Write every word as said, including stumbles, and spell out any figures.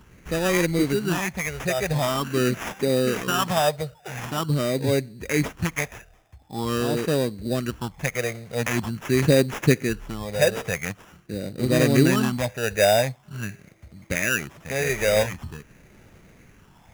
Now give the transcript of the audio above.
Then I gotta move it to Ticket Hub or StubHub, StubHub or Ace Ticket, or also a wonderful ticketing agency, Heads Tickets or whatever. Heads Tickets. Yeah. Is that a new one? Named after a guy? Barry's Tickets. There you go.